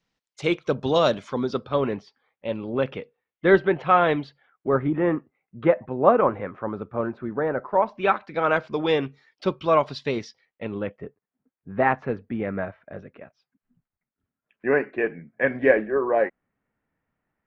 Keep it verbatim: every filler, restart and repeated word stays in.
take the blood from his opponents and lick it. There's been times where he didn't get blood on him from his opponents, so he ran across the octagon after the win, took blood off his face, and licked it. That's as B M F as it gets. You ain't kidding. And yeah, you're right.